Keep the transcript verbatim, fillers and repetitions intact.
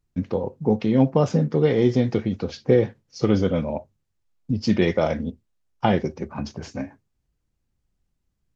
合計よんパーセントがエージェントフィーとして、それぞれの日米側に入るっていう感じですね。